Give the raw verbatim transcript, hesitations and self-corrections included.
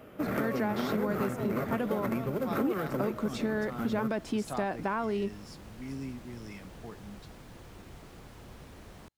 Her dress, she wore this incredible haute couture Jean Baptiste Valli. Really, really important.